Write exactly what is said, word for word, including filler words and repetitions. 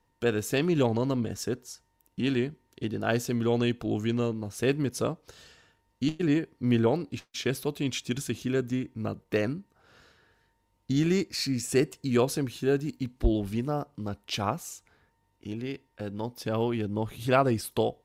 петдесет милиона на месец, или единайсет милиона и половина на седмица, или милион и шестстотин и четирийсет хиляди на ден, или шейсет и осем хиляди и половина на час, или едно цяло и едно, хиляда и сто